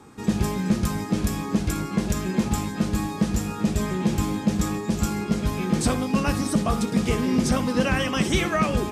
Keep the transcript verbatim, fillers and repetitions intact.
Tell me my life is about to begin. Tell me that I am a hero.